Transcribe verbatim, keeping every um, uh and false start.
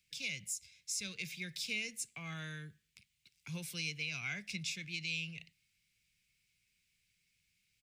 kids. So if your kids are, hopefully they are, contributing